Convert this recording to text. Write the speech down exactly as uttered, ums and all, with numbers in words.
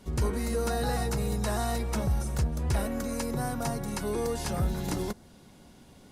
Obi, you let me night, candy, my devotion.